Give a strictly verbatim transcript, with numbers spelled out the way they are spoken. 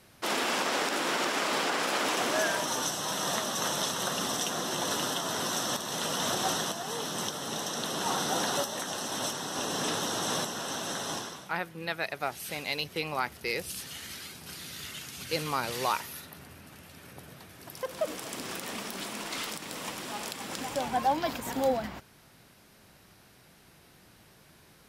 I have never ever seen anything like this in my life. So I'll make a small one.